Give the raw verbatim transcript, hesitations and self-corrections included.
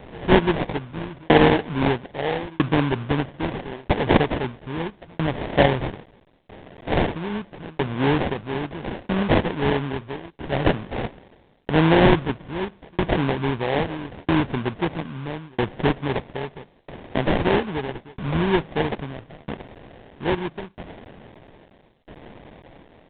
privilege to be here. We have all been the beneficiaries of such a great time of fellowship. Three times of worship, there were just things that were in your very presence. And Lord, the great teaching that we've all received from the different men that have taken this pulpit, and prayed with us, new of course in our hearts. Lord, we thank you.